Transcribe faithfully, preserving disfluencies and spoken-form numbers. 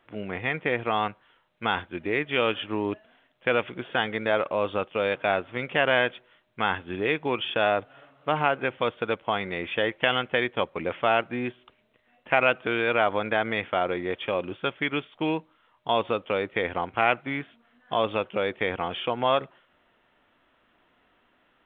بوم هند تهران، محدوده جاجرود، ترافیک سنگین در آزادراه قزوین کرج، محدوده گلشهر و حد فاصله پایینه شهید کلانتری تا پل فردیس، تردد روان در محورهای چالوس فیروزکو، آزادراه تهران پردیس، آزادراه تهران شمال،